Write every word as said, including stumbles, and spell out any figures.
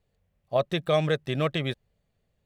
ଅତି କମରେ ତିନୋଟି